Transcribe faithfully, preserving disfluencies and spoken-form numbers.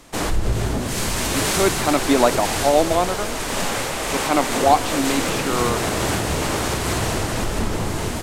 You could kind of be like a hall monitor to kind of watch and make sure